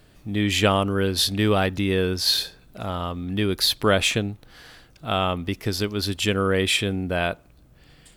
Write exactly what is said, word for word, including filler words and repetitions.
new genres, new ideas, um, new expression, um, because it was a generation that